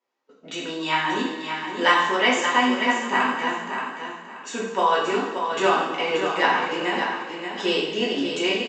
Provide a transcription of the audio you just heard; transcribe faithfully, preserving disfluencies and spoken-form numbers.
Gimignani, La foresta incantata. Sul podio John L. Gardiner che dirige